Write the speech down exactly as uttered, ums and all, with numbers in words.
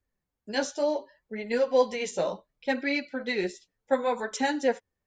Neste renewable diesel can be produced from over ten different